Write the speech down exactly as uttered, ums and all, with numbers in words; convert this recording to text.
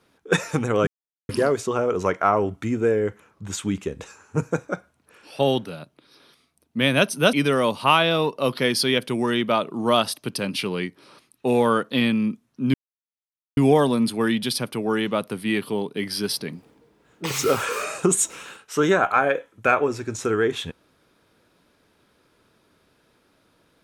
And they're like, yeah, we still have it. I was like, I will be there this weekend. Hold that. Man, that's that's either Ohio, okay, so you have to worry about rust potentially, or in New, New Orleans where you just have to worry about the vehicle existing. So, so yeah, I that was a consideration.